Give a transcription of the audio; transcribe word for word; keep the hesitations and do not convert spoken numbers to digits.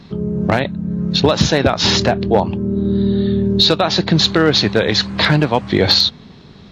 right? So let's say that's step one. So that's a conspiracy that is kind of obvious.